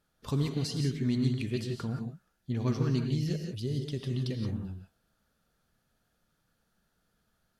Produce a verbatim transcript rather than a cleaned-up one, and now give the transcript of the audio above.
Premier concile œcuménique du Vatican, il rejoint l'Église vieille catholique allemande.